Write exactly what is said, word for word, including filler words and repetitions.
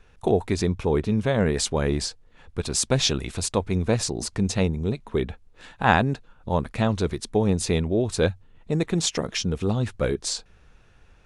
Cork is employed in various ways, but especially for stopping vessels containing liquid, and, on account of its buoyancy in water, in the construction of lifeboats.